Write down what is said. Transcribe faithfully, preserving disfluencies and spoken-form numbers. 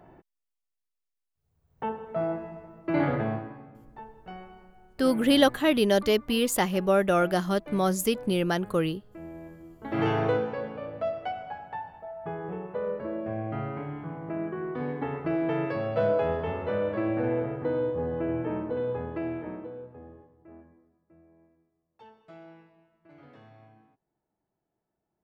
তুঘ্ৰীলখাৰ দিনতে পীৰ চাহেবৰ দৰগাহত মছজিদ নিৰ্মাণ কৰি